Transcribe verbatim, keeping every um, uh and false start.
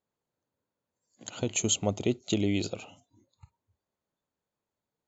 хочу смотреть телевизор